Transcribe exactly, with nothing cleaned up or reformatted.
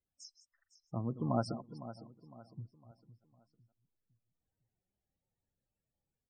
Ah, muito massa, muito massa, muito massa, muito massa.